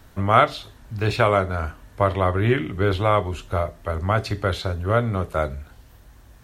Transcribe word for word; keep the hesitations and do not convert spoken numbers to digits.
Pel març, deixa-la anar; per l'abril, ves-la a buscar; pel maig i per Sant Joan, no tant.